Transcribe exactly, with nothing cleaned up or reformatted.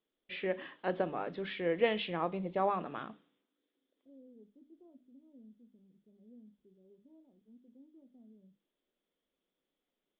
是呃怎么就是认识，然后并且交往的吗？呃，我不知道其他人是怎么怎么认识的。我和我老公是工作上认识。